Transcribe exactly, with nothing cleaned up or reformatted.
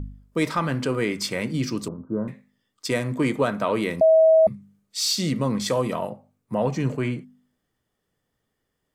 为他们这位前艺术总监兼桂冠导演戏梦逍遥毛俊辉